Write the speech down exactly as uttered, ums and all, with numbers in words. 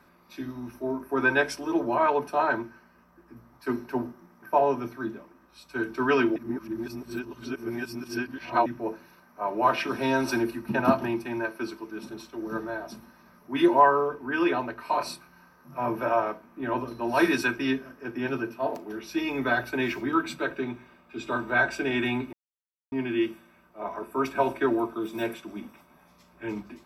to for, for the next little while of time to to follow the three W's, to, to really how people uh, wash your hands, and if you cannot maintain that physical distance, to wear a mask. We are really on the cusp of, uh, you know, the, the light is at the at the end of the tunnel. We're seeing vaccination. We are expecting to start vaccinating in the community uh, our first healthcare workers next week. And